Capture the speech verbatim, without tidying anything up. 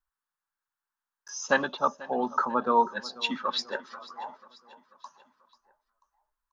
Senator Paul Coverdell as Chief of Staff.